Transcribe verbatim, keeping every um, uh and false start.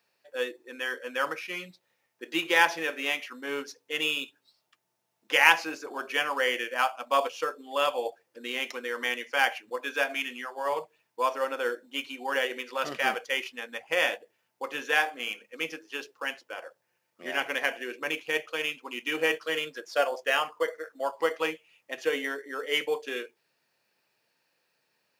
uh, in their in their machines. The degassing of the inks removes any gases that were generated out above a certain level in the ink when they were manufactured. What does that mean in your world? Well, I'll throw another geeky word at you. It means less mm-hmm. cavitation in the head. What does that mean? It means it just prints better. Yeah. You're not going to have to do as many head cleanings. When you do head cleanings, it settles down quicker, more quickly, and so you're you're able to